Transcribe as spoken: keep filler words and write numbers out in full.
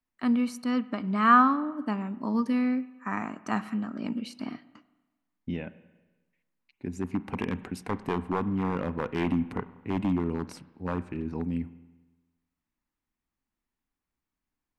Understood, but now that I'm older, I definitely understand. Yeah. Because if you put it in perspective, one year of an eighty per, eighty year old's life is only